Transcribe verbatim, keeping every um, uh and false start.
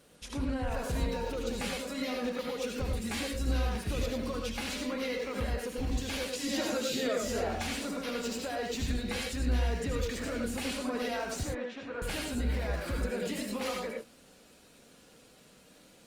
Шкурная сосредоточен, постоянно рабочий, там естественно, листочком кончик, ручки моей отправляется в путешествие. Сейчас начнется, выпадала чистая, чуть ли бедственная, девушка скромится, муса моя, все что-то растется никак, хоть раз десять волок.